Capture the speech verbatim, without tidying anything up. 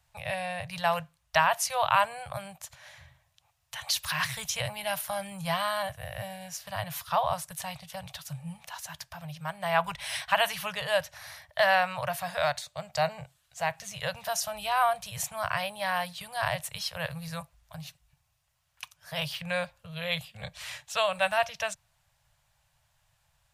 äh, die Laudatio an und dann sprach Rietje irgendwie davon, ja, äh, es würde eine Frau ausgezeichnet werden. Ich dachte so, hm, das sagte Papa nicht Mann. Naja gut, hat er sich wohl geirrt ähm, oder verhört. Und dann sagte sie irgendwas von, ja, und die ist nur ein Jahr jünger als ich oder irgendwie so. Und ich rechne, rechne. So, und dann hatte ich das